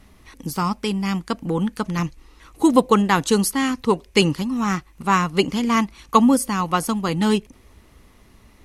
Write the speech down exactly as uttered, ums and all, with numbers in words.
gió Tây Nam cấp bốn, cấp năm. Khu vực quần đảo Trường Sa thuộc tỉnh Khánh Hòa và Vịnh Thái Lan có mưa rào và dông vài nơi.